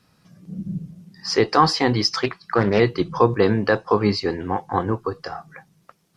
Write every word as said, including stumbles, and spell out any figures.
Cet ancien district connaît des problèmes d'approvisionnement en eau potable.